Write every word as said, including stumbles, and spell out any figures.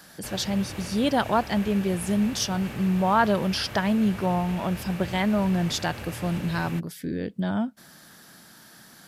ist wahrscheinlich jeder Ort, an dem wir sind, schon Morde und Steinigungen und Verbrennungen stattgefunden haben, gefühlt, ne?